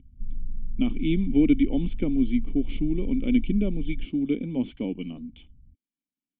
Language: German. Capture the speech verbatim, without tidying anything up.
Nach ihm wurde die Omsker Musikhochschule und eine Kindermusikschule in Moskau benannt.